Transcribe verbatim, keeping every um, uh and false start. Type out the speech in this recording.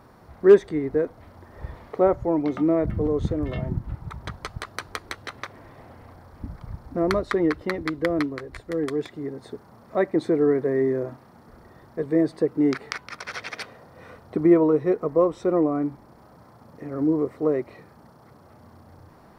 risky. That platform was not below center line. Now, I'm not saying it can't be done, but it's very risky. And it's a, I consider it a uh, advanced technique to be able to hit above center line and remove a flake.